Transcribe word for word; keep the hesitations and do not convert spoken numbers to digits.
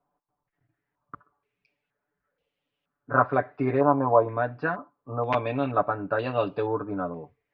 Reflectiré la meua imatge novament en la pantalla del teu ordinador.